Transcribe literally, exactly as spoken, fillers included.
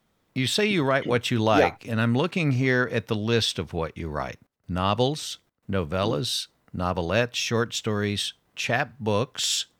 You say you write what you like, yeah. and I'm looking here at the list of what you write. Novels, novellas, novelettes, short stories, chapbooks,